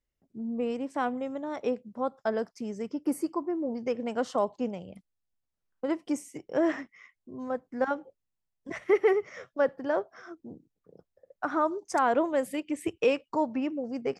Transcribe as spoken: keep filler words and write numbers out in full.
मेरी फैमिली में ना एक बहुत अलग चीज है कि किसी को भी मूवी देखने का शौक ही नहीं है। मतलब किसी मतलब मतलब हम चारों में से किसी एक को भी मूवी